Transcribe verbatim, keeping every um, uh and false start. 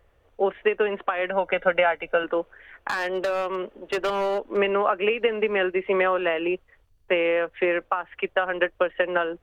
ਉਸਦੇ ਤੋਂ ਇੰਸਪਾਇਰਡ ਹੋ ਕੇ ਤੁਹਾਡੇ ਆਰਟੀਕਲ ਤੋਂ। ਐਂਡ ਜਦੋਂ ਮੈਨੂੰ ਅਗਲੇ ਹੀ ਦਿਨ ਦੀ ਮਿਲਦੀ ਸੀ ਮੈਂ ਉਹ ਲੈ ਲਈ ਅਤੇ ਫਿਰ ਪਾਸ ਕੀਤਾ ਹੰਡਰਡ ਪਰਸੈਂਟ ਨਾਲ।